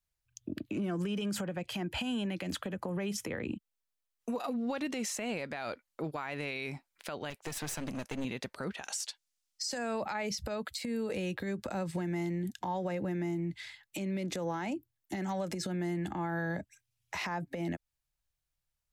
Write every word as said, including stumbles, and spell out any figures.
you know, leading sort of a campaign against critical race theory. What did they say about why they felt like this was something that they needed to protest? So I spoke to a group of women, all white women, in mid-July, and all of these women are have been